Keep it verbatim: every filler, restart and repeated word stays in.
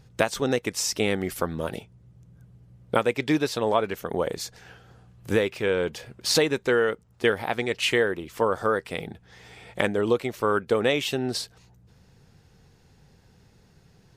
That's when they could scam you for money. Now, they could do this in a lot of different ways. They could say that they're they're having a charity for a hurricane, and they're looking for donations.